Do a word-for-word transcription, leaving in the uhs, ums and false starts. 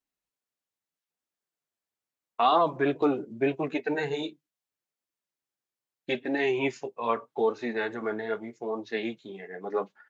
हाँ, बिल्कुल, बिल्कुल कितने ही कितने ही फ़ अ, कोर्सेज़ हैं जो मैंने अभी फ़ोन से ही किए हैं मतलब